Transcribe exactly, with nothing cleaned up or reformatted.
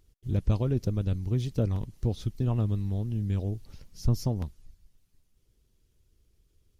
La parole est à Madame Brigitte Allain, pour soutenir l'amendement numéro cinq cent vingt.